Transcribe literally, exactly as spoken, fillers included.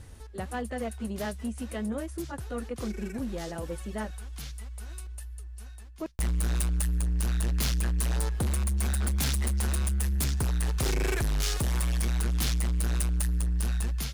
La falta de actividad física no es un factor que contribuye a la obesidad.